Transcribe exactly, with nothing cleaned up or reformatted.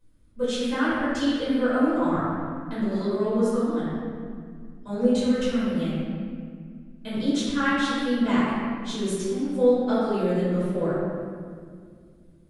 But she found her teeth in her own arm, and the little girl was gone, only to return again. And each time she came back, she was tenfold uglier than before.